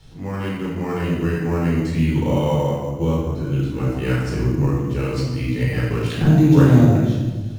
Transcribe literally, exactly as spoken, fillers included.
Good morning, good morning, great morning to you all. Welcome to News My Fiance with Morgan Jones and D J Ambush. I'm D J Ambush.